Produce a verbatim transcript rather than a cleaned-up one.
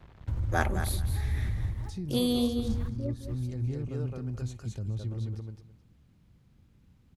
barros. Sí, no, no, Y el miedo realmente no se quita, ¿no? Simplemente